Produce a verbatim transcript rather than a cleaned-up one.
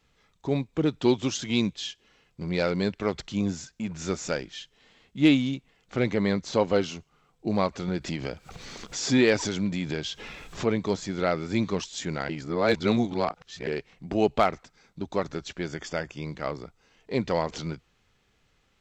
como para todos os seguintes, nomeadamente para o de quinze e dezasseis. E aí, francamente, só vejo uma alternativa. Se essas medidas forem consideradas inconstitucionais, boa parte do corte da despesa que está aqui em causa, então a alternativa